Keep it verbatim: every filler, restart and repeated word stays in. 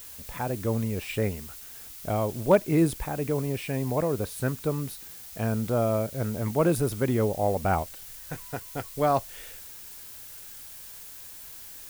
Patagonia shame. Uh, what is Patagonia shame? What are the symptoms? And, uh, and, and what is this video all about? Well,